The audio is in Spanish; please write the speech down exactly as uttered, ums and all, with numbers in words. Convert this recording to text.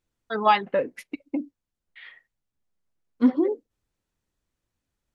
Fuego alto. Ujú.